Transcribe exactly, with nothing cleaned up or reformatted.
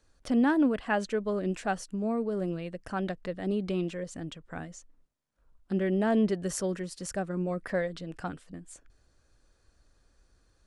To none would Hasdrubal entrust more willingly the conduct of any dangerous enterprise. Under none did the soldiers discover more courage and confidence.